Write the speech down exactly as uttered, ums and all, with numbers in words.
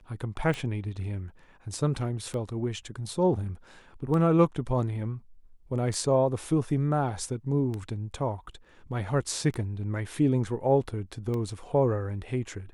I compassionated him, and sometimes felt a wish to console him, but when I looked upon him, when I saw the filthy mass that moved and talked, my heart sickened, and my feelings were altered to those of horror and hatred.